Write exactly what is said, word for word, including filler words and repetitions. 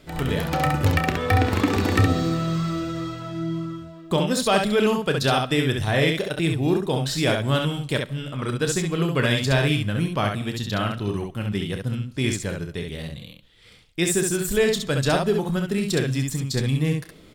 Congress party ਵੱਲੋਂ ਪੰਜਾਬ ਦੇ ਵਿਧਾਇਕ ਅਤੇ ਹੋਰ ਕਾਂਗਰਸੀ ਆਗੂਆਂ ਨੂੰ ਕੈਪਟਨ ਅਮਰਿੰਦਰ ਸਿੰਘ ਵੱਲੋਂ ਬਣਾਈ ਜਾ ਰਹੀ ਨਵੀਂ ਪਾਰਟੀ ਵਿੱਚ ਜਾਣ ਤੋਂ ਰੋਕਣ ਦੇ ਯਤਨ ਤੇਜ਼ ਕਰ ਦਿੱਤੇ ਗਏ ਨੇ। ਇਸ ਸਿਲਸਿਲੇ 'ਚ ਪੰਜਾਬ ਦੇ ਮੁੱਖ ਮੰਤਰੀ ਚਰਨਜੀਤ ਸਿੰਘ ਚੰਨੀ ਨੇ